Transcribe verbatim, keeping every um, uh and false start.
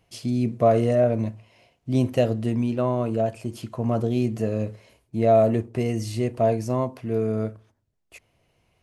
City, Bayern, l'Inter de Milan, il y a Atlético Madrid, euh, il y a le P S G par exemple. euh,